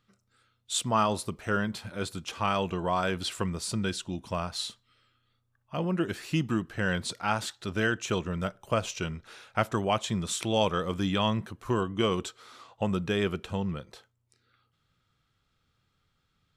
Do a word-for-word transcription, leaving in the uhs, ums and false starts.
Smiles the parent as the child arrives from the Sunday school class. I wonder if Hebrew parents asked their children that question after watching the slaughter of the Yom Kippur goat on the Day of Atonement.